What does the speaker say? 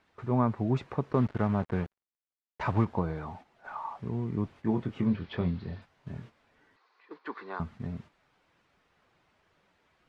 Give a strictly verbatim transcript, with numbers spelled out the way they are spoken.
그동안 보고 싶었던 드라마들 다 볼 거예요. 야, 요, 요, 요것도 기분 좋죠, 이제. 네. 쭉쭉 그냥, 네.